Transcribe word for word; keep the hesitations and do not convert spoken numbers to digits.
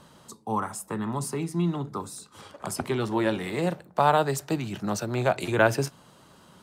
horas. Tenemos seis minutos. Así que los voy a leer para despedirnos, amiga. Y gracias